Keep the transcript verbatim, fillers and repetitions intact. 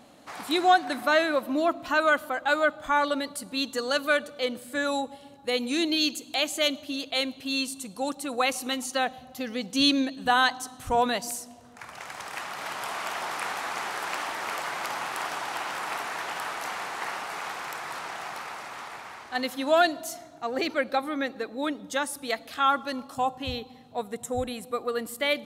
If you want the vow of more power for our Parliament to be delivered in full, then you need S N P M Ps to go to Westminster to redeem that promise. And if you want a Labour government that won't just be a carbon copy of the Tories, but will instead